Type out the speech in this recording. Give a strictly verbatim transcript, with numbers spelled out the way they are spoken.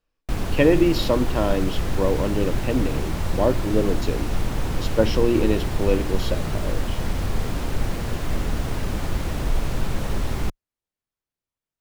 Kennedy sometimes wrote under the pen name Mark Littleton, especially in his political satires.